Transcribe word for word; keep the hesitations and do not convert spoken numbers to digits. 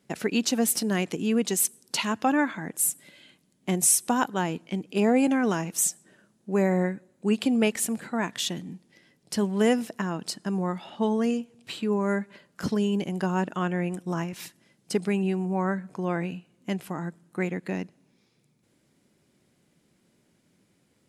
that for each of us tonight, that you would just tap on our hearts and spotlight an area in our lives where we can make some correction to live out a more holy, pure, clean, and God-honoring life to bring you more glory and for our greater good.